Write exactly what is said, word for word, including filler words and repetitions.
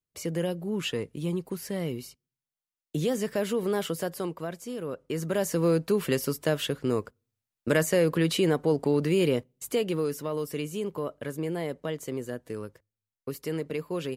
«Вседорогуша, я не кусаюсь». Я захожу в нашу с отцом квартиру и сбрасываю туфли с уставших ног. Бросаю ключи на полку у двери, стягиваю с волос резинку, разминая пальцами затылок. У стены прихожей